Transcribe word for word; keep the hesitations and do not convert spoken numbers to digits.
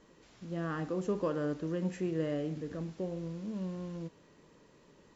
ya I also got a durian tree leh in the kampung mm